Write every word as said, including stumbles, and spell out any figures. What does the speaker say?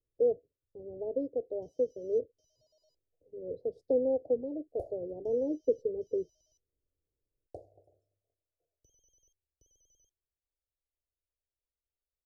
で、あの悪いことはせずに、あの人の困ることをやらないって決めてい